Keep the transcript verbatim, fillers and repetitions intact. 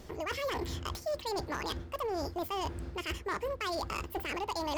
หรือว่าถ้าอย่างที่คลินิกหมอเนี่ยก็จะมีเลเซอร์นะคะหมอเพิ่งไปศึกษามาด้วยตัวเองเลย